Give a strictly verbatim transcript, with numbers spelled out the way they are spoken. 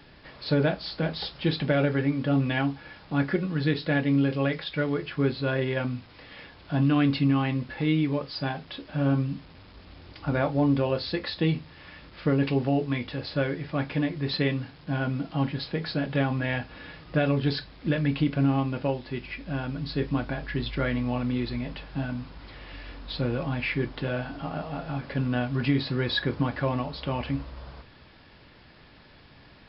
So that's that's just about everything done now. I couldn't resist adding a little extra, which was a um, a ninety-nine p, what's that, um, about one dollar sixty for a little voltmeter. So if I connect this in, um, I'll just fix that down there. That'll just let me keep an eye on the voltage um, and see if my battery's draining while I'm using it, um, so that I should uh, I, I can uh, reduce the risk of my car not starting.